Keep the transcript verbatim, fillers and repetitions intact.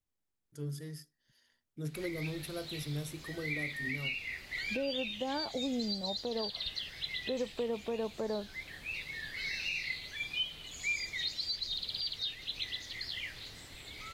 Entonces, no es que me llama mucho la atención así como el latinado. ¿Verdad? Uy, no, pero, pero, pero, pero, pero,